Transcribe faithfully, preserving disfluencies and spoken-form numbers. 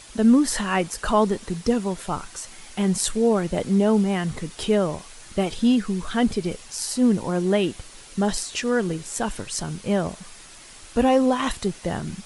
The Moosehides called it the devil fox, and swore that no man could kill, that he who hunted it soon or late must surely suffer some ill. But I laughed at them,